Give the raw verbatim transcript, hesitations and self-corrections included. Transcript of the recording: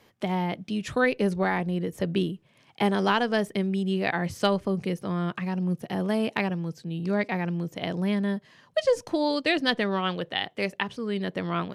that Detroit is where I needed to be. And a lot of us in media are so focused on, I got to move to L A, I got to move to New York, I got to move to Atlanta, which is cool. There's nothing wrong with that. There's absolutely nothing wrong with